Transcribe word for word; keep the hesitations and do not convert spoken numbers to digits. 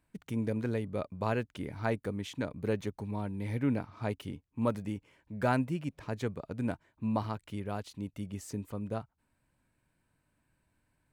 ꯀꯤꯡꯗꯝꯗ ꯂꯩꯕ ꯚꯥꯔꯠꯀꯤ ꯍꯥꯏ commissioner brush Kumar ꯅꯦꯍꯔꯨꯅ ꯍꯥꯏꯈꯤ ꯃꯗꯨꯗꯤ ꯒꯥꯟꯙꯤꯒꯤ ꯊꯥꯖꯕ ꯑꯗꯨꯅ ꯃꯍꯥꯛꯀꯤ ꯔꯥꯖꯅꯤꯇꯤꯒꯤ ꯁꯤꯟꯐꯝꯗ